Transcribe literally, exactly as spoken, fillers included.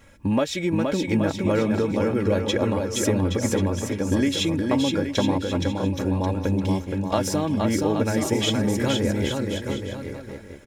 ꯃꯁꯤꯒꯤ ꯃꯇꯨꯡ ꯏꯟꯅ ꯃꯔꯝꯗ ꯑꯣꯏꯕ ꯔꯥꯖ꯭ꯌ ꯑꯃ ꯁꯦꯝꯅꯕꯒꯤꯗꯃꯛ ꯂꯤꯁꯤꯡ ꯑꯃꯒ ꯆꯃꯥꯄꯟ ꯍꯨꯝꯐꯨ ꯃꯥꯄꯟꯒꯤ ꯑꯁꯥꯝ ꯔꯤꯑꯣꯔꯒꯅꯥꯏꯖꯦꯁꯟ ꯃꯦꯘꯥꯂꯌꯥ